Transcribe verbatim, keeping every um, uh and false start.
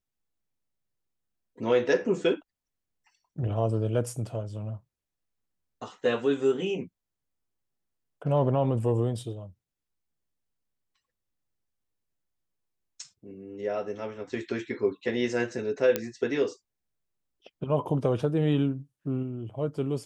Neuen Deadpool-Film? Ja, also den letzten Teil, so, ne? Ach, der Wolverine. Genau, genau, mit Wolverine zusammen. Ja, den habe ich natürlich durchgeguckt. Ich kenne jedes einzelne Teil. Wie sieht's bei dir aus? Ich bin auch geguckt, aber ich hatte irgendwie l- heute Lust,